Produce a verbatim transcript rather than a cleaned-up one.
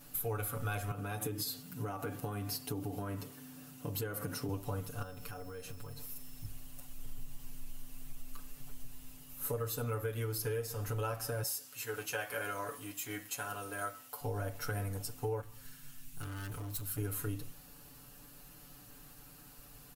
four different measurement methods: rapid point, topo point, observed control point and calibration point. For other similar videos to this on Trimble Access, be sure to check out our YouTube channel there, Correct Training and Support, and also feel free to